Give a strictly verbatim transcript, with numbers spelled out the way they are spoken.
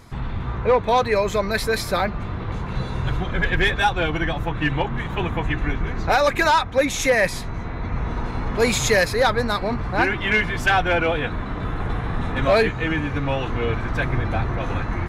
I hope audio's on this this time. If, if it ain't that though, I would have got fucking mugged. It's full of fucking prisoners. Hey, look at that, police chase. Police chase, yeah, I've been that one. Huh? You, you know who's inside there, don't you? Him, oh. him, him in the moles mode, they're taking him back probably.